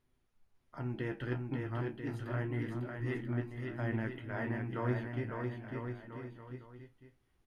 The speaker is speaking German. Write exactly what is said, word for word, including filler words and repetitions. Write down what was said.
An der dritten Hand ist eine Lampe mit einer kleinen Leuchte.